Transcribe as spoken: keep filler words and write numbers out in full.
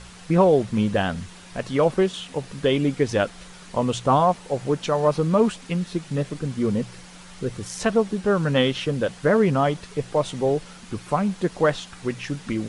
Behold me then, at the office of the Daily Gazette, on the staff of which I was a most insignificant unit, with the settled determination that very night, if possible, to find the quest which should be